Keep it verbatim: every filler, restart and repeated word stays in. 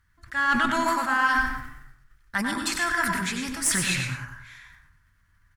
Kábl Bouchová. Paní učitelka v družině to slyšela.